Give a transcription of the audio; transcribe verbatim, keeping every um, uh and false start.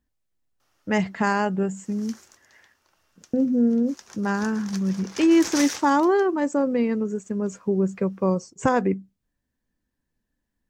Mercado, assim. Uhum, mármore. Isso, me fala mais ou menos assim umas ruas que eu posso, sabe?